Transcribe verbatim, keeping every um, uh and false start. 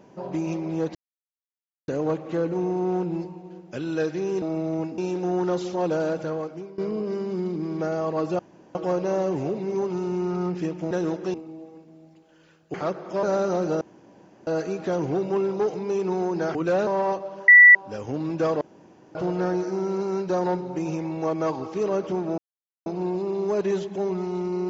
ربهم يتوكلون الذين يقيمون الصلاة ومما رزقناهم ينفقون يقيمون حقا أولئك هم المؤمنون أولئك لهم درجات عند ربهم ومغفرة ورزق